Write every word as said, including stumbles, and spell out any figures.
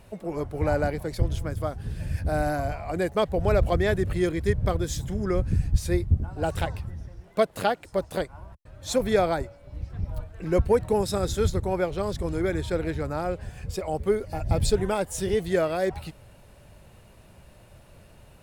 Pour, pour la, la réfection du chemin de fer. Euh, honnêtement, pour moi, la première des priorités par-dessus tout, là, c'est la traque. Pas de traque, pas de train. Sur Via Rail, le point de consensus, de convergence qu'on a eu à l'échelle régionale, c'est qu'on peut absolument attirer Via Rail puis